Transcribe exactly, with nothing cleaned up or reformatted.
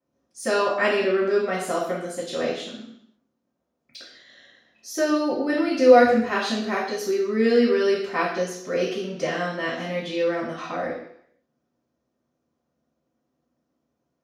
So I need to remove myself from the situation. So when we do our compassion practice, we really, really practice breaking down that energy around the heart.